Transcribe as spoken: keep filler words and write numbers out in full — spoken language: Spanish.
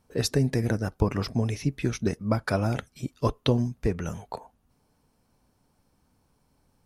Está integrada por los municipios de Bacalar y Othón P. Blanco.